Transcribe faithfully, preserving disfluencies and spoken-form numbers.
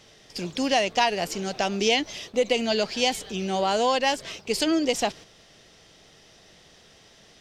Estructura de carga, sino también de tecnologías innovadoras que son un desafío